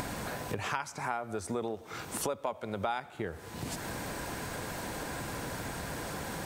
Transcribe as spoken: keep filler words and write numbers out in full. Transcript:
It has to have this little flip up in the back here.